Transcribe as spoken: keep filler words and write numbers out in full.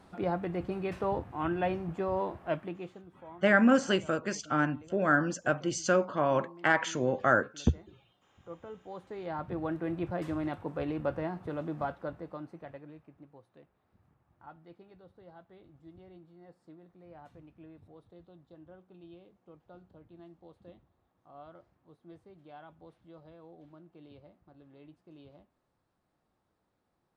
यहाँ पे देखेंगे तो ऑनलाइन जो application form, they are mostly focused on forms of the so-called actual art. Total post है यहाँ पे एक सौ पच्चीस जो मैंने आपको पहले ही बताया। चलो अभी बात करते हैं कौन सी कैटेगरी कितनी पोस्ट है। आप देखेंगे दोस्तों यहाँ पे जूनियर इंजीनियर सिविल के लिए यहाँ पे निकली हुई पोस्ट है। तो जनरल के लिए टोटल उनतालीस पोस्ट है और उसमें से ग्यारह पोस्ट जो है वो वुमन के लिए है, मतलब लेडीज़ के लिए है।